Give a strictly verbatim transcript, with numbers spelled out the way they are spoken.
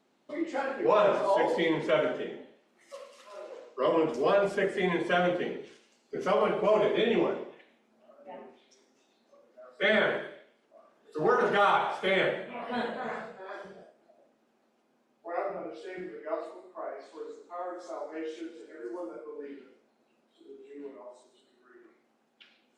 one, sixteen and seventeen. Romans one, sixteen and seventeen. Can someone quote it? Anyone? Stand. It's the word of God. Stand. For I am not ashamed of the gospel of Christ, for it is the power of salvation to everyone that believeth, to the Jew and also to the Greek.